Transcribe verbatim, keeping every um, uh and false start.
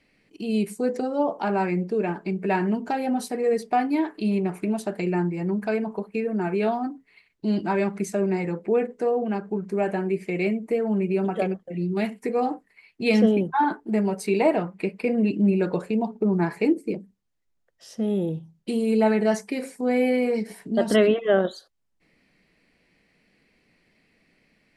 y fue todo a la aventura. En plan, nunca habíamos salido de España y nos fuimos a Tailandia. Nunca habíamos cogido un avión, mm, habíamos pisado un aeropuerto, una cultura tan diferente, un idioma que no Ya. es el nuestro. Y Sí, encima de mochilero, que es que ni, ni lo cogimos con una agencia. sí. Y la verdad es que fue, Qué no sé, atrevidos.